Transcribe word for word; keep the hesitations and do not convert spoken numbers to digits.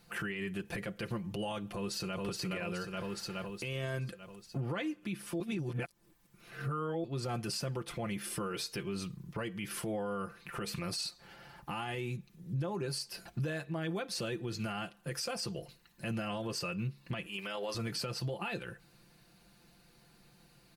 created to pick up different blog posts that I put together. I posted, I posted, and I posted, right before we her was on December twenty-first. It was right before Christmas. I noticed that my website was not accessible. And then all of a sudden, my email wasn't accessible either.